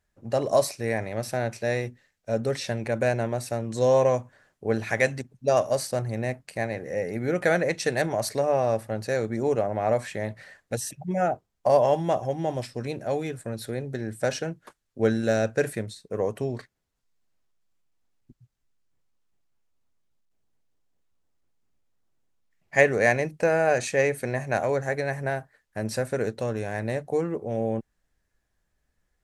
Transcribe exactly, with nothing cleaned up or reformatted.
ده الأصل يعني. مثلا هتلاقي آه، دولشان جابانا مثلا، زارا، والحاجات دي كلها أصلا هناك يعني. آه، بيقولوا كمان اتش ان ام أصلها فرنساوي، بيقولوا، أنا معرفش يعني. بس هما اه هما هما مشهورين قوي الفرنسويين بالفاشن والبرفيومز، العطور. حلو. يعني انت شايف ان احنا اول حاجة ان احنا هنسافر ايطاليا، هناكل